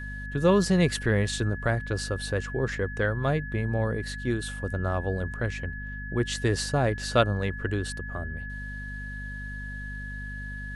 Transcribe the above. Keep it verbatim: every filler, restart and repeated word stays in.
To those inexperienced in the practice of such worship, there might be more excuse for the novel impression which this sight suddenly produced upon me.